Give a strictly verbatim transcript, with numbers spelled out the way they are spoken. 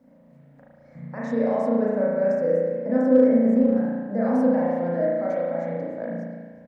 Actually, also with fibrosis and also with emphysema, they're also bad for the partial pressure difference.